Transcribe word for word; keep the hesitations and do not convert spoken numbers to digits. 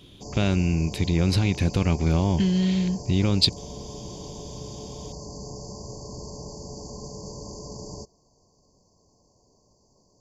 집안들이 연상이 되더라고요. 음. 이런 집